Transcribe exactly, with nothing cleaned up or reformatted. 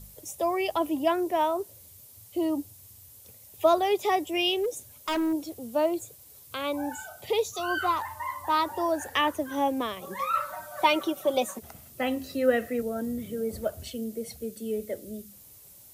a story of a young girl who followed her dreams and vote and pushed all that bad thoughts out of her mind. Thank you for listening. Thank you everyone who is watching this video that we